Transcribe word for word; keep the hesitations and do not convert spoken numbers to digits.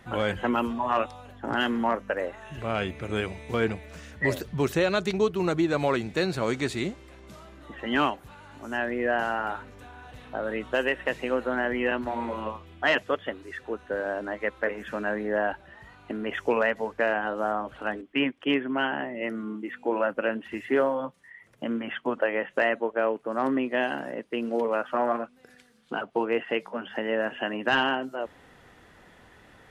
Bueno. Se m'han mort, se m'han mort tres. Vai, per Déu. Bueno. Sí. Vostè, vostè ha tingut una vida molt intensa, oi que sí? Sí, senyor. Una vida... La veritat és que ha sigut una vida molt... Vaja, tots hem viscut en aquest país una vida... Hem viscut l'època del franquisme, hem viscut la transició, hem viscut aquesta època autonòmica, he tingut la sort de poder ser conseller de Sanitat, de